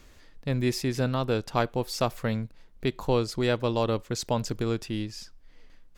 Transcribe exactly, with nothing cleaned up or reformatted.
then this is another type of suffering because we have a lot of responsibilities.